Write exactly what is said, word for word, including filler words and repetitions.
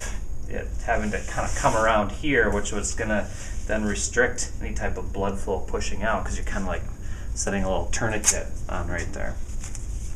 it having to kind of come around here, which was going to then restrict any type of blood flow pushing out, because you're kind of like setting a little tourniquet on right there.